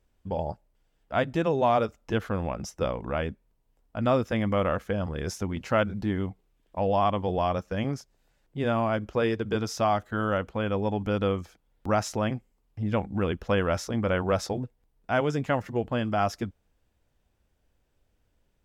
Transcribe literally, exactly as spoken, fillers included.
ball. I did a lot of different ones though, right? Another thing about our family is that we try to do a lot of a lot of things. You know, I played a bit of soccer. I played a little bit of wrestling. You don't really play wrestling, but I wrestled. I wasn't comfortable playing basketball.